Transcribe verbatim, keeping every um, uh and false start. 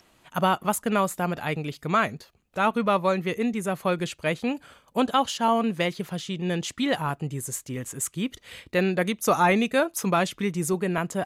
Aber was genau ist damit eigentlich gemeint? Darüber wollen wir in dieser Folge sprechen und auch schauen, welche verschiedenen Spielarten dieses Stils es gibt. Denn da gibt es so einige, zum Beispiel die sogenannte